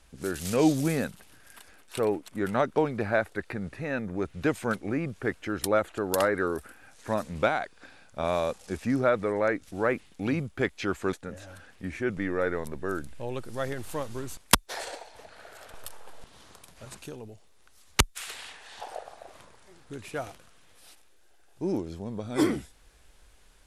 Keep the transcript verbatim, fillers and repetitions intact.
There's no wind. So you're not going to have to contend with different lead pictures left to right or front and back. Uh, if you have the right, right lead picture, for instance, yeah. you should be right on the bird. Oh, look at right here in front, Bruce. That's killable. Good shot. Ooh, there's one behind me.